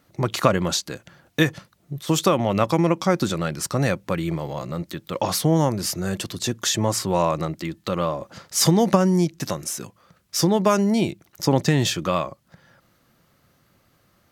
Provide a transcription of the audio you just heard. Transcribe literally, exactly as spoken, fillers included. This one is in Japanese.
まあ、聞かれまして、えそしたらまあ中村海人じゃないですかねやっぱり今はなんて言ったら、あそうなんですねちょっとチェックしますわなんて言ったら、その晩に行ってたんですよ。その晩にその店主が